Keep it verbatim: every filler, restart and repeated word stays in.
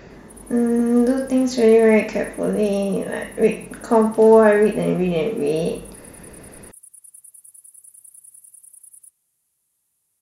Mm, do things very very carefully, like read compo, I read and read and read.